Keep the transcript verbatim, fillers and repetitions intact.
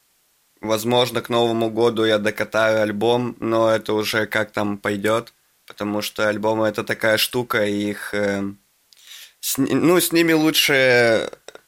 Возможно, к Новому году я докатаю альбом, но это уже как там пойдет, потому что альбомы — это такая штука, и их... Э, с, ну, с ними лучше